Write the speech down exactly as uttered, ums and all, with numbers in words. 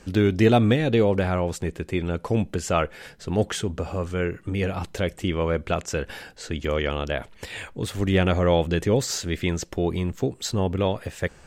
Du delar med dig av det här avsnittet till dina kompisar som också behöver mer attraktiva webbplatser, så gör gärna det. Och så får du gärna höra av dig till oss. Vi finns på info snabel-a effekt